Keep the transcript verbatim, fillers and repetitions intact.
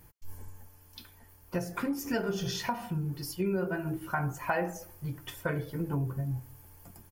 Das künstlerische Schaffen des jüngeren Frans Hals liegt völlig im Dunkeln.